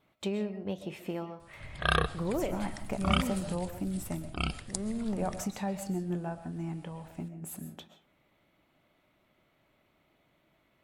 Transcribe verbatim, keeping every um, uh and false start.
do make you feel good. It's like getting those endorphins in. Mm. The oxytocin and the love and the endorphins. And